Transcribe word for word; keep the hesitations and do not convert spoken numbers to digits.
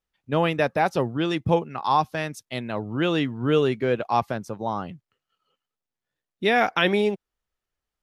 knowing that that's a really potent offense and a really, really good offensive line. Yeah, I mean,